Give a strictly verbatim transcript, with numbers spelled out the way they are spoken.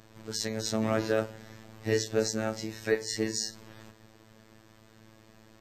the singer-songwriter. His personality fits his